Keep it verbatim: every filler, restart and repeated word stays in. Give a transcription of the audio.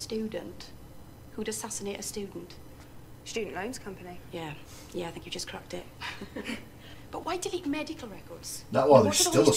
Student? Who'd assassinate a student? Student loans company. Yeah, yeah, I think you just cracked it. But why delete medical records? That one is still a